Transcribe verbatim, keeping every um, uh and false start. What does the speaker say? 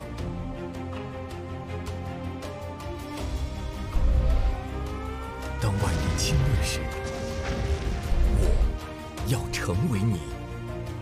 当外敌侵略时，我要成为你